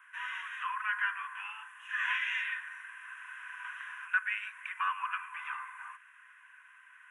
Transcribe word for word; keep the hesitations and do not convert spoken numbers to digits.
Zona Kano tu si Nabi Imamul Anbiya.